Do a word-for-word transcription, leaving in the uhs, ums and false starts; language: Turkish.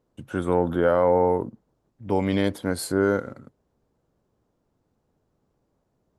Sürpriz oldu ya o domine etmesi.